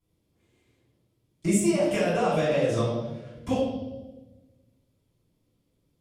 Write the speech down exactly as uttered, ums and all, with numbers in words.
Et si Air Canada avait raison, pour